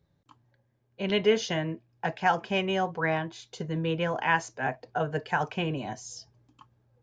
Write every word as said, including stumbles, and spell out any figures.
In addition, a calcaneal branch to the medial aspect of the calcaneus.